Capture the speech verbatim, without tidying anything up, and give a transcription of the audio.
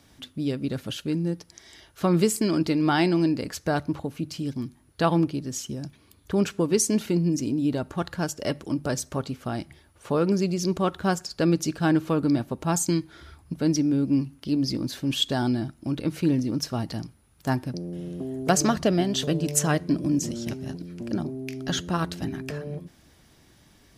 wie er wieder verschwindet, vom Wissen und den Meinungen der Experten profitieren. Darum geht es hier. Tonspur Wissen finden Sie in jeder Podcast-App und bei Spotify. Folgen Sie diesem Podcast, damit Sie keine Folge mehr verpassen. Und wenn Sie mögen, geben Sie uns fünf Sterne und empfehlen Sie uns weiter. Danke. Was macht der Mensch, wenn die Zeiten unsicher werden? Genau, er spart, wenn er kann.